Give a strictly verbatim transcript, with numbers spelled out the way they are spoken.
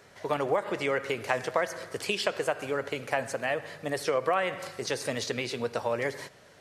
We're going to work with the European counterparts. The Taoiseach is at the European Council now. Minister O'Brien has just finished a meeting with the hauliers.